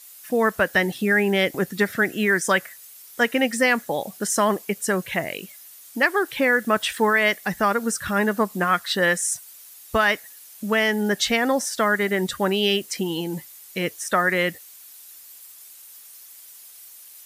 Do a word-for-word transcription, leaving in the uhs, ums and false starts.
for, but then hearing it with different ears, like like an example, the song It's Okay. Never cared much for it. I thought it was kind of obnoxious, but when the channel started in twenty eighteen, it started